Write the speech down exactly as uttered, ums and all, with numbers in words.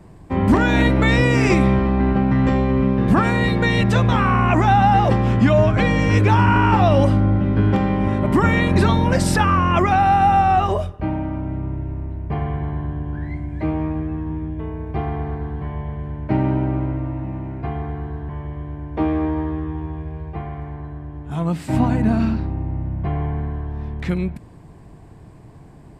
Bring me, bring me tomorrow. Your ego brings only sorrow. I'm a fighter. Com